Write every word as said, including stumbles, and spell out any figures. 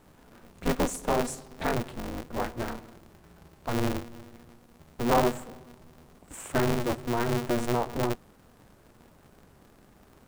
People start panicking right now. I mean, a lot of friends of mine does not want